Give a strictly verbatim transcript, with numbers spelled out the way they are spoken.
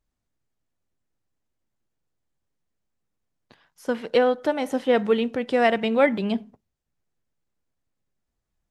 Sof- Eu também sofria bullying porque eu era bem gordinha.